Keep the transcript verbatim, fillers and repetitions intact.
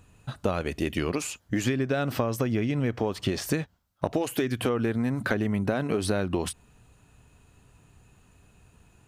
davet ediyoruz. yüz elliden fazla yayın ve podcast'i Aposto editörlerinin kaleminden özel dosya